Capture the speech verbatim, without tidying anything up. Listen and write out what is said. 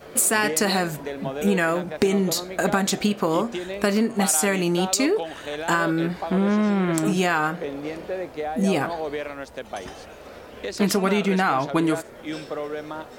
sad to have, you know, binned a bunch of people that didn't necessarily need to. Um, mm, yeah. Yeah. And so what do you do now when you're